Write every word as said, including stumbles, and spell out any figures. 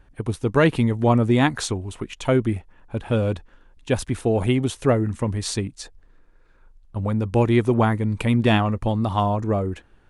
It was the breaking of one of the axles which Toby had heard just before he was thrown from his seat, and when the body of the waggon came down upon the hard road.